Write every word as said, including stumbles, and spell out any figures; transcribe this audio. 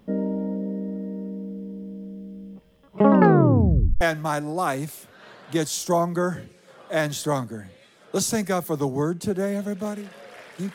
And my life gets stronger and stronger. Let's thank God for the word today, everybody.